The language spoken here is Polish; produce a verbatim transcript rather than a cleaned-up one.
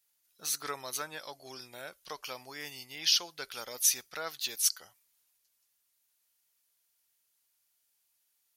Zgromadzenie Ogólne proklamuje niniejszą Deklarację Praw Dziecka